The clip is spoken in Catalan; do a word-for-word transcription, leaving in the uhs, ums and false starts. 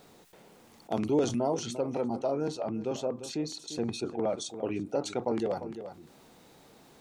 Ambdues naus estan rematades amb dos absis semicirculars, orientats cap al llevant.